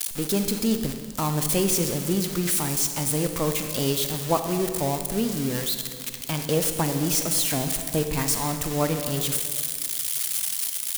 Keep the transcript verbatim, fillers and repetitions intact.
begin to deepen on the faces of these brief fights as they approach an age of what we would call three years, and if by lease of strength they pass on toward an age of